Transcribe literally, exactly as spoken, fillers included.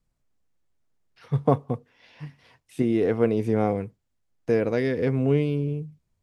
Sí, es buenísima, weón. De verdad que es muy,